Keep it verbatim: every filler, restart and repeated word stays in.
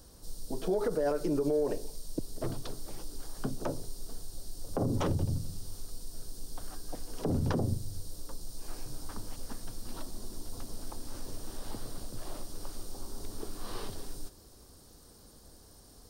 We'll talk about it in the morning.